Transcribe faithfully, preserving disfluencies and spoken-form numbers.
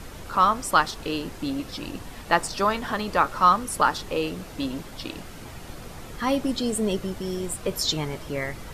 com slash A B G. That's joinhoney.com slash A B G. Hi A B Gs and A B Bs, it's Janet here.